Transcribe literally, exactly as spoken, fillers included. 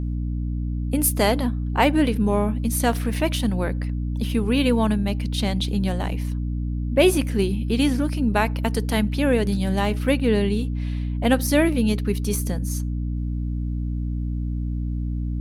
Instead, I believe more in self-reflection work if you really want to make a change in your life. Basically, it is looking back at a time period in your life regularly and observing it with distance.